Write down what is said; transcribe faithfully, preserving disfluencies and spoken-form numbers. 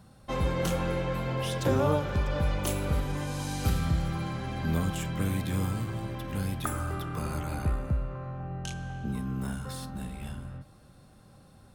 Ждет. Ночь пройдет, пройдет пора ненастная.